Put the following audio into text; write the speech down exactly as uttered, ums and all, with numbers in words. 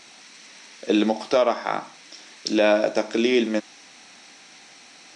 المقترحة لتقليل من